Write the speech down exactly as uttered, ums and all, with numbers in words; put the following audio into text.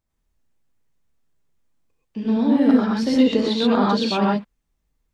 No, I'm so traditional. I'll just write